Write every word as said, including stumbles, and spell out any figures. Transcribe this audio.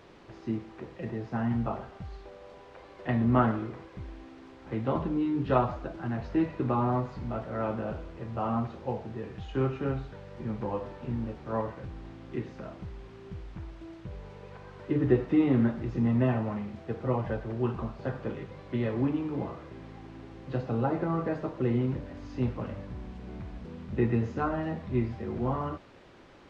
seek a design balance. And mind you, I don't mean just an aesthetic balance, but rather a balance of the researchers involved in the project itself. If the team is in harmony, the project will consequently be a winning one, just like an orchestra playing a symphony. The design is the one